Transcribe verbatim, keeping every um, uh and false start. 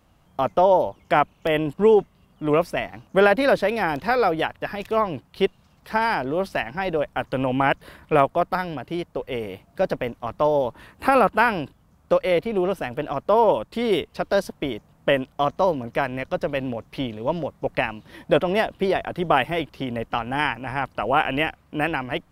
ออโต้กับเป็นรูปรูรับแสงเวลาที่เราใช้งานถ้าเราอยากจะให้กล้องคิดค่ารูรับแสงให้โดยอัตโนมัติเราก็ตั้งมาที่ตัว A ก็จะเป็นออโต้ถ้าเราตั้งตัว A ที่รูรับแสงเป็นออโต้ที่ชัตเตอร์สปีดเป็นออโต้เหมือนกันเนี่ยก็จะเป็นโหมด P หรือว่าโหมดโปรแกรมเดี๋ยวตรงเนี้ยพี่ใหญ่อธิบายให้อีกทีในตอนหน้านะครับแต่ว่าอันเนี้ยแนะนำให้